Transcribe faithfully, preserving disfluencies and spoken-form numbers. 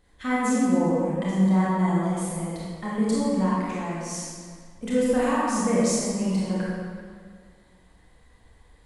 Hansie wore, as Madame Mel had said, a little black dress. It was perhaps this that made her look